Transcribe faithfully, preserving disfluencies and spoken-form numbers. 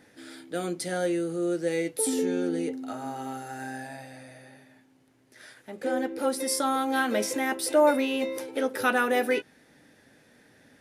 don't tell you who they truly are. I'm gonna post a song on my Snap story. It'll cut out every